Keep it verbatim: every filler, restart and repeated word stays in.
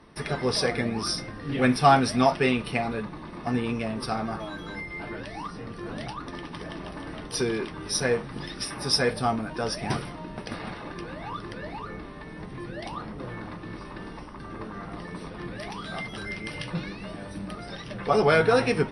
A couple of seconds when time is not being counted on the in-game timer to save to save time when it does count. By the way, I've got to give a